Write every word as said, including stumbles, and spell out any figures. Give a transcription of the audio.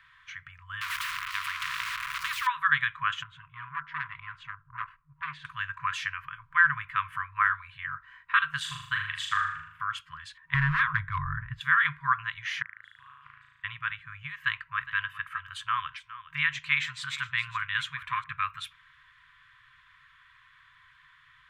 should be lived every day? These are all very good questions, and you know, we're trying to answer basically the question of where do we come from, why are we here, how did this whole thing get started in the first place? And in that regard, it's very important that you share anybody who you think might benefit from this knowledge. The education system being what it is, we've talked about this